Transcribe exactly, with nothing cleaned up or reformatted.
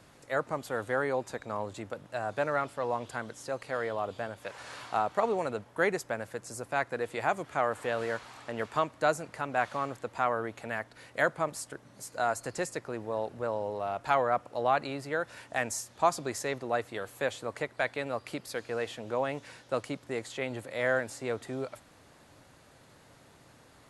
Air pumps are a very old technology, but uh, been around for a long time, but still carry a lot of benefit. Uh, probably one of the greatest benefits is the fact that if you have a power failure and your pump doesn't come back on with the power reconnect, air pumps st uh, statistically will, will uh, power up a lot easier and possibly save the life of your fish. They'll kick back in, they'll keep circulation going, they'll keep the exchange of air and C O two